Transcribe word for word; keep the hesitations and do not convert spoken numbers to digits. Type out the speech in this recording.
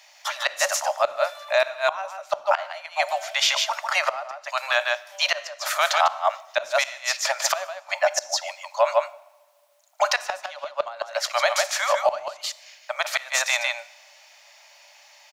Letzte Woche äh, war es doch noch einige berufliche und private Gründe, die dazu geführt haben, dass wir jetzt zwei Kombinationen hinkommen. Und deshalb hier heute mal das Argument für euch, damit wir jetzt den